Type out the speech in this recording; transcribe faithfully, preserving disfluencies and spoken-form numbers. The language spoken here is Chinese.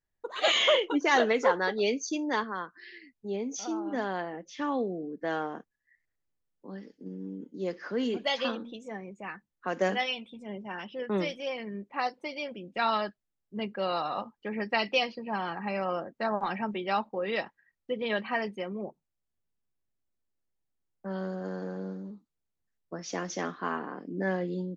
一下子没想到年轻的哈，年轻的、uh, 跳舞的，我嗯也可以。我再给你提醒一下。好的。我再给你提醒一下，是最近、嗯、他最近比较那个，就是在电视上还有在网上比较活跃，最近有他的节目。嗯、呃，我想想哈，那应